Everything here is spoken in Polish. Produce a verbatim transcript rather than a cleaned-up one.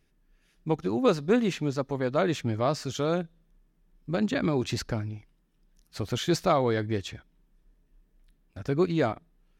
Bo gdy u was byliśmy, zapowiadaliśmy was, że będziemy uciskani. Co też się stało, jak wiecie. Dlatego i ja,